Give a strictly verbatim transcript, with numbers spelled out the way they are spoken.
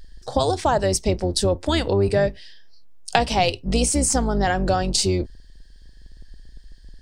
qualify those people to a point where we go, okay, this is someone that I'm going to